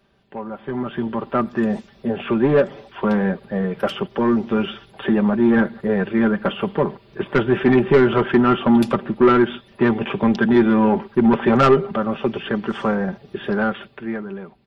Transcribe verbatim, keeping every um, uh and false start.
La población más importante en su día fue eh, Casopol, entonces se llamaría eh, Ría de Casopol. Estas definiciones al final son muy particulares, tienen mucho contenido emocional. Para nosotros siempre fue y será Ría de Leo.